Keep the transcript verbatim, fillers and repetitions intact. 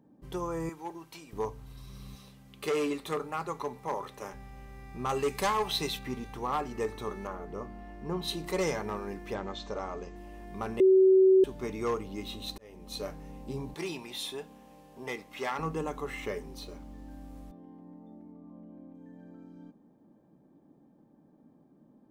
evolutivo che il tornado comporta, ma le cause spirituali del tornado non si creano nel piano astrale, ma nei superiori di esistenza, in primis nel piano della coscienza.